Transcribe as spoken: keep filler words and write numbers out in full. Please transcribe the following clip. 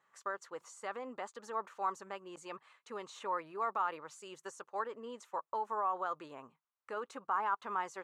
Experts with seven best-absorbed forms of magnesium to ensure your body receives the support it needs for overall well-being. Go to bioptimizer